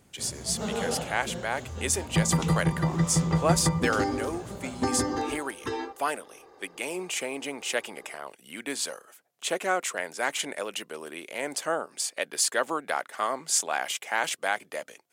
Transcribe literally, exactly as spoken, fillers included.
Because cash back isn't just for credit cards. Plus, there are no fees, period. Finally, the game-changing checking account you deserve. Check out transaction eligibility and terms at discover.com slash cashback debit.